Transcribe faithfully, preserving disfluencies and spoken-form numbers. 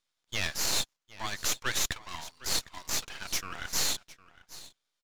Yes, by express commands, answered Hatteras.